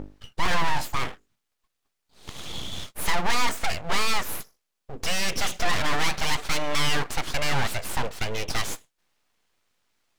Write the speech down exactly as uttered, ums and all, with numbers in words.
Don't understand. So where's, where's, do you just do it on a regular thing now, Tiffany, or is it something you just